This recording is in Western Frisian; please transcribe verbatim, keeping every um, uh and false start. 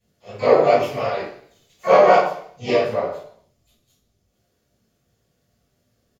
En do weis my, foar wat, heart wat.